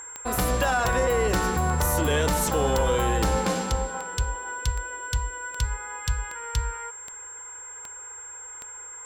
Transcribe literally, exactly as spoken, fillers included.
ставит след свой.